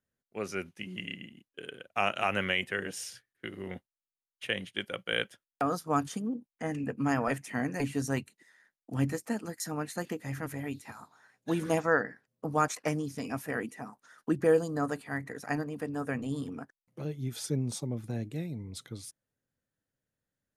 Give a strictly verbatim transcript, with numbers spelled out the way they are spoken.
was it the uh, animators who changed it a bit. I was watching, and my wife turned, and she was like, "Why does that look so much like the guy from Fairy Tail? We've never watched anything of Fairy Tail. We barely know the characters. I don't even know their name." But you've seen some of their games, because